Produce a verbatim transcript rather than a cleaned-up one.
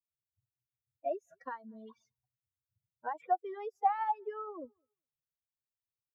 É Sky, mas... Eu acho que eu fiz um incêndio!